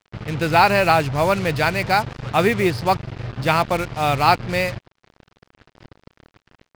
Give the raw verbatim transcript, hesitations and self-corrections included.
इंतज़ार है राजभवन में जाने का। अभी भी इस वक्त जहां पर रात में